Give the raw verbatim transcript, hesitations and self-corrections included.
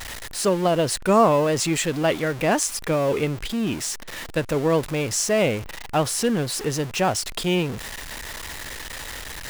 So let us go, as you should let your guests go, in peace, that the world may say, Alcinous is a just king.